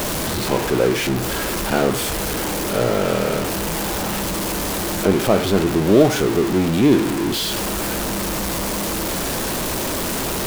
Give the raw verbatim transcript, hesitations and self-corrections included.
population have uh, only five percent of the water that we use.